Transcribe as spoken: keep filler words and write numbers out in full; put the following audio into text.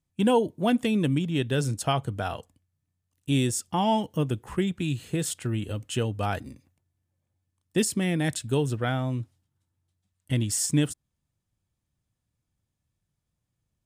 You know, one thing the media doesn't talk about is all of the creepy history of Joe Biden. This man actually goes around and he sniffs